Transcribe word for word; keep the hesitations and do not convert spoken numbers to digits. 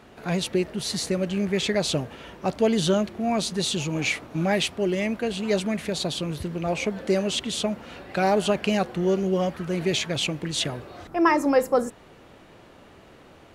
a respeito do sistema de investigação, atualizando com as decisões mais polêmicas e as manifestações do tribunal sobre temas que são caros a quem atua no âmbito da investigação policial. E mais uma exposição.